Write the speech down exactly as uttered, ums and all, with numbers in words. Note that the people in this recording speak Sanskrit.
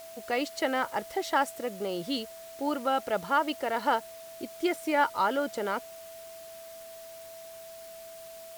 कैश्चन अर्थशास्त्रज्ञैः पूर्वप्रभाविकरः इत्यस्य आलोचना